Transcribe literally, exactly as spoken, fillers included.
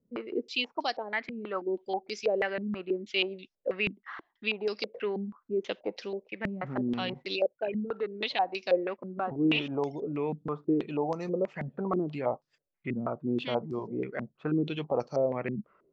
इस चीज़ को बताना चाहिए लोगों को किसी अलग-अलग मीडियम से वी वीडियो के थ्रू, ये सब के थ्रू कि भाई ऐसा था हुँ। इसलिए अब कर लो दिन में शादी कर लो कोई बात नहीं। वही लोग लोग बस ये लोगों ने मतलब फैशन बना दिया कि रात में हुँ, शादी हुँ। होगी। एक्चुअल में तो जो प्रथा है हमारे